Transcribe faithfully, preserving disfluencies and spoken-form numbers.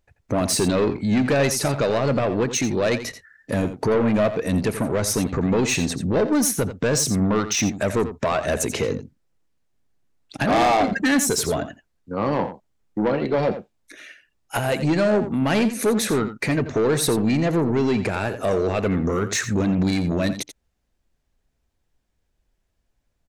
wants to know, you guys talk a lot about what you liked uh, growing up in different wrestling promotions. What was the best merch you ever bought as a kid? I don't uh, know if you can ask this one. No. Why don't you go ahead? Uh, you know, my folks were kind of poor, so we never really got a lot of merch when we went